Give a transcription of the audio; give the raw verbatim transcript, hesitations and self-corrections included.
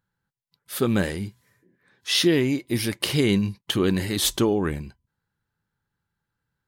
For me, she is akin to an historian.